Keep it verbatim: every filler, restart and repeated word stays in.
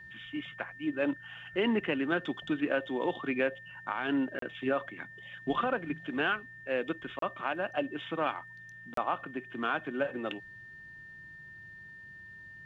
السيسي تحديدا ان كلماته اجتزئت واخرجت عن سياقها، وخرج الاجتماع باتفاق على الاسراع بعقد اجتماعات اللجنه